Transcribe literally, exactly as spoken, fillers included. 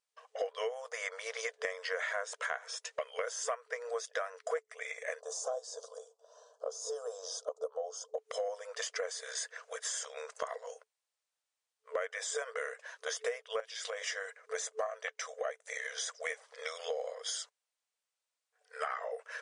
Although the immediate danger has passed, unless something was done quickly and decisively, a series of the most appalling distresses would soon follow. By December, the state legislature responded to white fears with new laws. Now,